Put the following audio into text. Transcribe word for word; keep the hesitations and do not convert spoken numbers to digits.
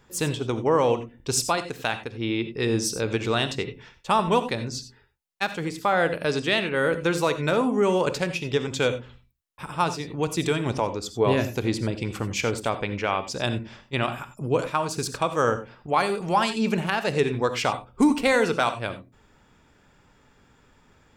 into the world despite the fact that he is a vigilante. Tom Wilkins, after he's fired as a janitor, there's like no real attention given to how's he, what's he doing with all this wealth yeah. that he's making from show-stopping jobs, and you know what? How is his cover? Why? Why even have a hidden workshop? Who cares about him?